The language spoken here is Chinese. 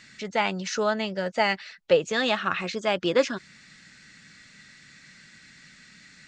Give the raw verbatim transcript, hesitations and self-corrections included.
是在你说那个在北京也好，还是在别的城